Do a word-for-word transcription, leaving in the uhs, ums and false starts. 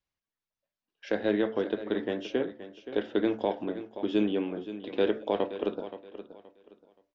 Шәһәргә кайтып кергәнче, керфеген какмый, күзен йоммый, текәреп карап торды.